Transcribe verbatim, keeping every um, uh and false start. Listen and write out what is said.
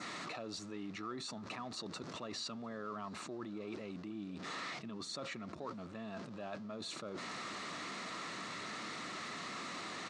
because the Jerusalem Council took place somewhere around forty-eight A D, and it was such an important event that most folks